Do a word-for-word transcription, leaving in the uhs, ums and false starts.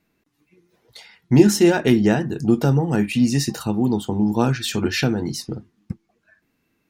Mircea Eliade notamment a utilisé ces travaux dans son ouvrage sur le chamanisme.